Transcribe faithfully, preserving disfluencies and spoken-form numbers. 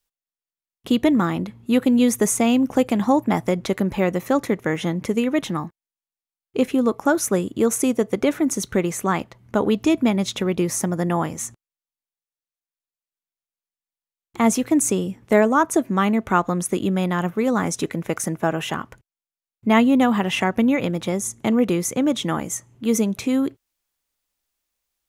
Keep in mind, you can use the same click and hold method to compare the filtered version to the original. If you look closely, you'll see that the difference is pretty slight, but we did manage to reduce some of the noise. As you can see, there are lots of minor problems that you may not have realized you can fix in Photoshop. Now you know how to sharpen your images and reduce image noise using two